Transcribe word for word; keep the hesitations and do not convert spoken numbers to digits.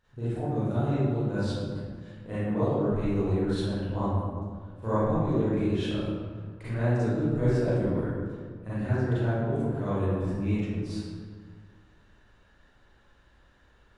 They form a valuable investment and well repay the labor spent upon them. For a popular geisha, commands a good price everywhere, and has her time overcrowded with engagements.